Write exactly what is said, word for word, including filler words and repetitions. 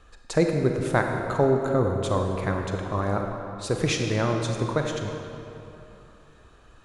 Taken with the fact that cold currents are encountered high up, sufficiently answers the question.